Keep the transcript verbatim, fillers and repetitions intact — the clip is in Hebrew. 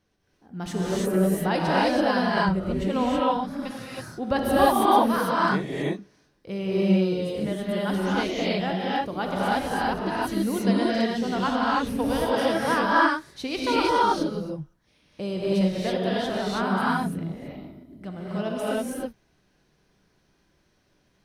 משהו לא בסדר בבית שלו, הבגדים שלו, הוא בעצמו צומח. זאת אומרת, זה משהו שהתורה התייחסה את הרצינות בעניין של לשון הרע, מפוררת בחברה, שאי אפשר לעשות אותו. וכשאני מדברת על לשון הרע, זה גם על כל המסביב.